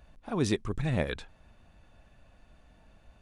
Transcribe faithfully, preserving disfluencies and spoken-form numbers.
How is it prepared?